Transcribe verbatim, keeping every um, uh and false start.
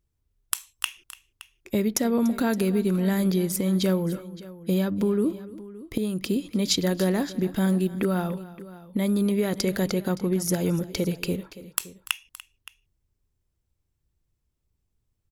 Ebitabo omukaaga ebiri mu langi ez'enjawulo eya bbulu, pinki ne kiragala bipangiddwa awo. Nannyini byo ateekateeka kubizzaayo mu tterekero.